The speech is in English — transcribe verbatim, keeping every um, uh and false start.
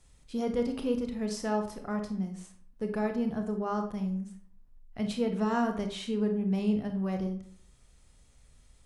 She had dedicated herself to Artemis, the guardian of the wild things, and she had vowed that she would remain unwedded.